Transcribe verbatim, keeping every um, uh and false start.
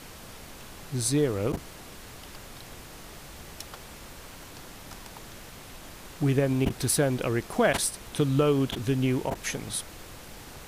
zero. We then need to send a request to load the new options.